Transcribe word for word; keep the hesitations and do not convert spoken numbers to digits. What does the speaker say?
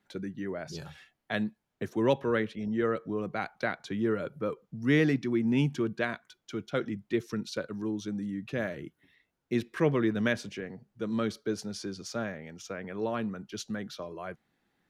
to the U S. Yeah. And if we're operating in Europe, we'll adapt to Europe. But really, do we need to adapt to a totally different set of rules in the U K? Is probably the messaging that most businesses are saying, and saying alignment just makes our life